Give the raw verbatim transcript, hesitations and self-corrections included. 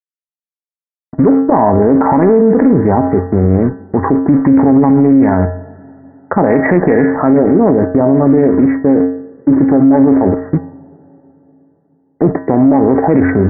Yok be abi, karaya indiririz ya tekneyi. O çok büyük bir problem değil yani. Karaya çekeriz. Hani ne olacak? Yanına bir işte iki ton mazot alırsın. İki ton mazot her işin